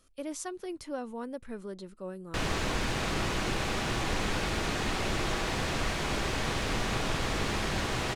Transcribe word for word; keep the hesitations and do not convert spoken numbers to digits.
It is something to have won the privilege of going on.